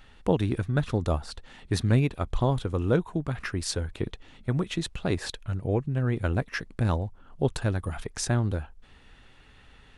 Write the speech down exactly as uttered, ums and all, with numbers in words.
body of metal dust is made a part of a local battery circuit in which is placed an ordinary electric bell or telegraphic sounder.